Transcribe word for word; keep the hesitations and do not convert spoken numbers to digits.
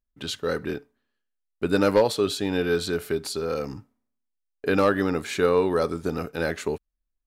described it. But then I've also seen it as if it's um, an argument of show rather than a, an actual